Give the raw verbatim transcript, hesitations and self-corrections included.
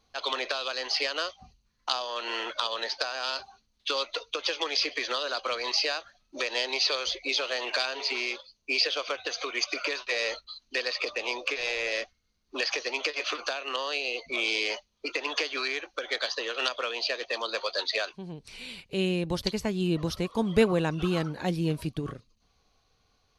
la Comunitat Valenciana, on, on està tot, tots els municipis, no?, de la província venent isos, isos encants i aquestes ofertes turístiques de, de les que tenim que, les que, tenim que disfrutar, no?, i, i, i tenim que lluir perquè Castelló és una província que té molt de potencial. Uh-huh. eh, vostè que està allí, vostè com veu l'ambient allí en Fitur?